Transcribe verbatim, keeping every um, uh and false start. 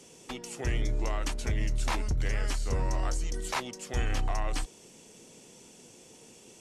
Two twin blocks turn you to a dancer. I see two twin eyes.